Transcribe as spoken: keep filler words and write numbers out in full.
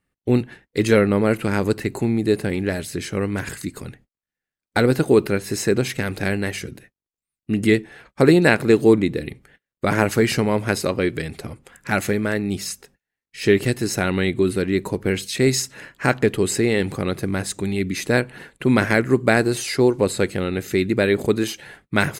اون اجاره‌نامه رو تو هوا تکون میده تا این لرزش‌ها رو مخفی کنه. البته قدرت صداش کمتر نشده. میگه حالا یه نقل قولی داریم و حرفای شما هم هست آقای بنتام. حرفای من نیست. شرکت سرمایه گذاری کوپرس چیس حق توسعه امکانات مسکونی بیشتر تو محل رو بعد از شور با ساکنان فعلی برای خودش محو